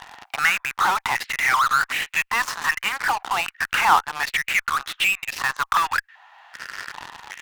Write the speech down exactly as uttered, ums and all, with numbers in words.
It may be protested, however, that this is an incomplete account of Mister Kipling's genius as a poet.